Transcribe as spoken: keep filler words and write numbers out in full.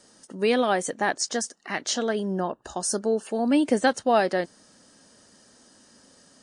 realize that that's just actually not possible for me, because that's why I don't